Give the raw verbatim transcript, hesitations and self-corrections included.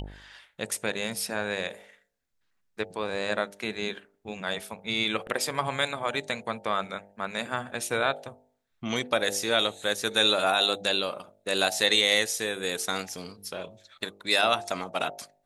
experiencia de, de poder adquirir un iPhone. ¿Y los precios más o menos ahorita en cuánto andan? ¿Maneja ese dato? Muy parecido a los precios de, lo- a los de, los de la serie S de Samsung. O sea, el cuidado está más barato.